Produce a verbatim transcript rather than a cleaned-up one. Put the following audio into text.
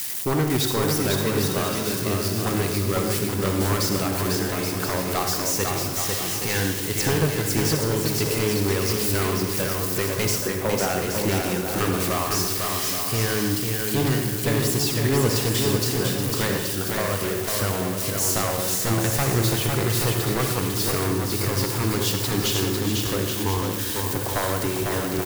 One of your scores that I really love is one that you wrote for the Morrison documentary called Dawson City. And it's made up of these old decaying reels of film that they basically pulled out of the Canadian permafrost. And in it, there's this real attention to the grit and the quality of the film itself. And I thought you were such a good fit to work on this film because of how much attention you put on the quality and